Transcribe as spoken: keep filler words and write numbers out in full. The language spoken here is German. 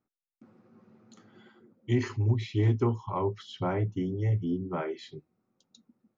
Ich muss jedoch auf zwei Dinge hinweisen.